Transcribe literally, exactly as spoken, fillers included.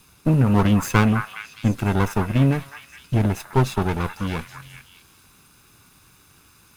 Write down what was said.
Un amor insano entre la sobrina y el esposo de la tía.